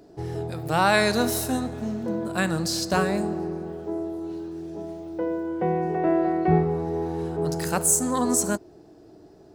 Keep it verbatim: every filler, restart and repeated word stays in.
Wir beide finden einen Stein und kratzen unsere